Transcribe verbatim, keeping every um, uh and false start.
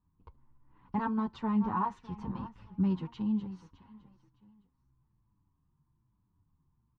And I'm not trying to ask you to make major changes.